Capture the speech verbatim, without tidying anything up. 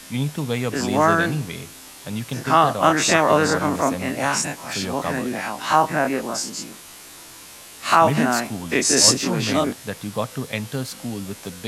You need to wear your blazer warm. anyway, and you can take that off. Understand where others are coming from and ask that question. So what can I do to help? How can I be a blessing to you? How Middle can I fix this situation? That you got to enter school with the big